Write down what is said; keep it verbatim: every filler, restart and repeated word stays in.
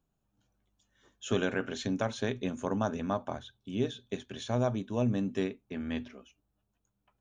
Suele representarse en forma de mapas y es expresada habitualmente en metros.